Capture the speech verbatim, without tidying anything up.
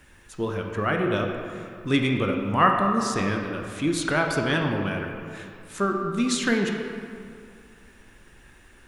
So we'll have dried it up, leaving but a mark on the sand and a few scraps of animal matter. For these strange